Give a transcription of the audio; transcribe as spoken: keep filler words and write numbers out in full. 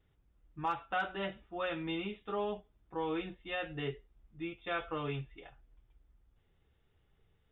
Más tarde fue ministro provincial de dicha provincia.